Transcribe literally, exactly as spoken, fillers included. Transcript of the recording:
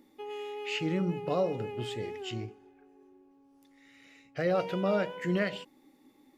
Şirin baldır bu sevgi. Hayatıma güneş